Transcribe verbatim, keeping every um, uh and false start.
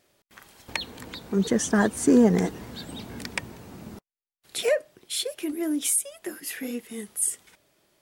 I'm just not seeing it. Chip, she can really see those ravens.